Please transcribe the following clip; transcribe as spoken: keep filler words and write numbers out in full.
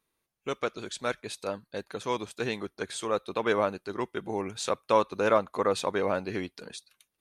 Lõpetuseks märkis ta, et ka soodustehinguteks suletud abivahendite grupi puhul saab taotleda erandkorras abivahendi hüvitamist.